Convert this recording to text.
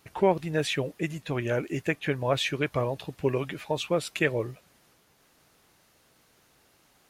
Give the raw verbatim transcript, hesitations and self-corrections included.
La coordination éditoriale est actuellement assurée par l'anthropologue Françoise Quérol.